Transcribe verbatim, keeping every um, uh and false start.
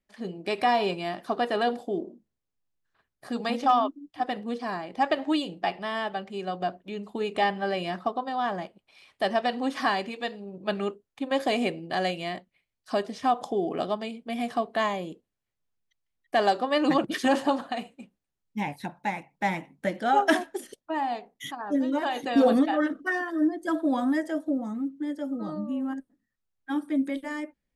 ถึงใกล้ๆอย่างเงี้ยเขาก็จะเริ่มขู่คือไม่อืชอบถ้ามเป็นผู้ชายถ้าเป็นผู้หญิงแปลกหน้าบางทีเราแบบยืนคุยกันอะไรเงี้ยเขาก็ไม่ว่าอะไรแต่ถ้าเป็นผู้ชายที่เป็นมนุษย์ที่ไม่เคยเห็นอะไรเงี้ยเขาจะชอบขู่แล้วก็ไม่ไม่ให้เข้าใกล้แต่เราก็ไม่รู้เหมือนกันว่าทำไม แปลกค่ะแปลกแปลกแต่ก็ แปลกค่ะ ถึงว่าเพิ่งเคยเจอห่วงเราเหมือนกันหรือเปล่าน่าจะห่วงน่าจะห่วงน่าจะห่วงพี่ว่าเนาะเป็นไปได้